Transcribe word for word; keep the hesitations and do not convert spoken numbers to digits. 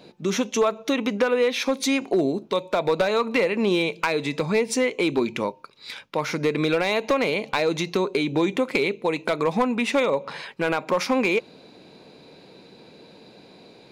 দুশো চুয়াত্তর বিদ্যালয়ের সচিব ও তত্ত্বাবধায়কদের নিয়ে আয়োজিত হয়েছে এই বৈঠক। পর্ষদের মিলনায়তনে আয়োজিত এই বৈঠকে পরীক্ষা গ্রহণ বিষয়ক নানা প্রসঙ্গে